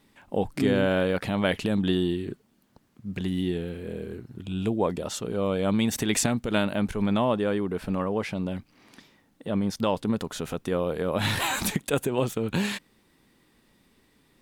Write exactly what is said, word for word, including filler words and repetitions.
Och mm. eh, jag kan verkligen bli, bli eh, låg. Alltså. Jag, jag minns till exempel en, en promenad jag gjorde för några år sedan där. Jag minns datumet också för att jag, jag tyckte att det var så...